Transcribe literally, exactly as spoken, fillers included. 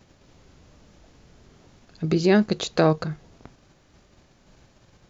обезьянка читалка